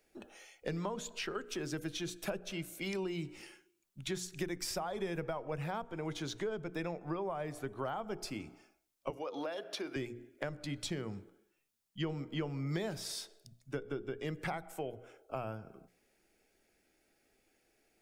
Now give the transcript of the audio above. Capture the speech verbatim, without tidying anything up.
In most churches, if it's just touchy-feely, just get excited about what happened, which is good, but they don't realize the gravity of what led to the empty tomb. You'll, you'll miss the, the, the impactful uh,